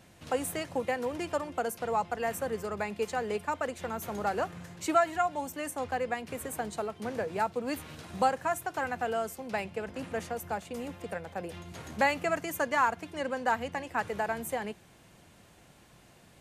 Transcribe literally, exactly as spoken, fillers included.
पैसे खोट्या नोंदी करून परस्पर वापरल्याचं रिझर्व्ह बँकेच्या लेखा परीक्षणासमोर आलं। शिवाजीराव भोसले सहकारी बँकेचे संचालक मंडळ यापूर्वीच बरखास्त करण्यात आलं असून बँकेवरती प्रशासकाची नियुक्ती करण्यात आली। बँकेवरती सध्या आर्थिक निर्बंध आहेत आणि खातेदारांचे अनेक